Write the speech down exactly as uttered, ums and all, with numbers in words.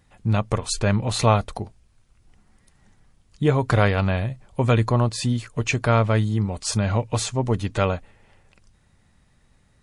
na prostém oslátku. Jeho krajané o Velikonocích očekávají mocného osvoboditele.